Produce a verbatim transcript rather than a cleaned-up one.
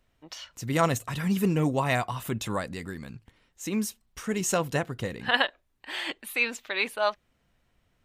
To be honest, I don't even know why I offered to write the agreement. Seems pretty self-deprecating. Seems pretty self